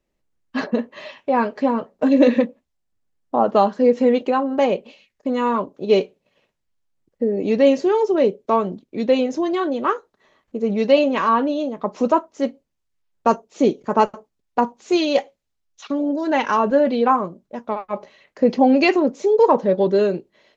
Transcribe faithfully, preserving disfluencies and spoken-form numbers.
그냥, 그냥, 맞아. 되게 재밌긴 한데, 그냥 이게 그 유대인 수용소에 있던 유대인 소년이랑 이제 유대인이 아닌 약간 부잣집 나치, 그러니까 나, 나치 장군의 아들이랑 약간 그 경계에서 친구가 되거든.